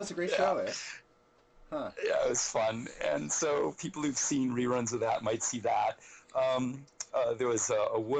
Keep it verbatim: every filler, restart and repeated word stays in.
was a great yeah. show, eh? Huh. Yeah, it was fun. And so people who've seen reruns of that might see that. Um, uh, there was a, a woman